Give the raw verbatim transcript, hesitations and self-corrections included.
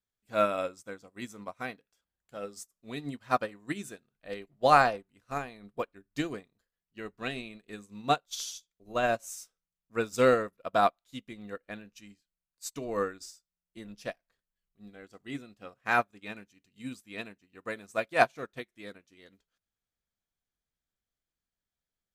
because there's a reason behind it. Because when you have a reason, a why behind what you're doing, your brain is much less reserved about keeping your energy stores in check. When there's a reason to have the energy, to use the energy, your brain is like, yeah, sure, take the energy. And